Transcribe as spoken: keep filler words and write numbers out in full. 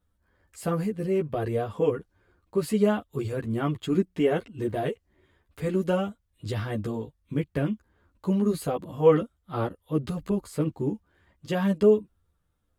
ᱥᱟᱣᱦᱮᱫ ᱨᱮ ᱵᱟᱨᱭᱟ ᱦᱚᱲ ᱠᱩᱥᱤᱭᱟᱜ ᱩᱭᱦᱟᱹᱨ ᱧᱟᱢ ᱪᱩᱨᱤᱛ ᱛᱮᱭᱟᱨ ᱞᱮᱫᱟᱭ ᱯᱷᱮᱞᱩᱫᱟ, ᱡᱟᱦᱟᱸᱭ ᱫᱚ ᱢᱤᱫᱴᱟᱝ ᱠᱩᱢᱲᱩ ᱥᱟᱵ ᱦᱚᱲ, ᱟᱨ ᱚᱫᱽᱫᱷᱟᱯᱚᱠ ᱥᱚᱝᱠᱩ, ᱡᱟᱦᱟᱸᱭ ᱫᱚ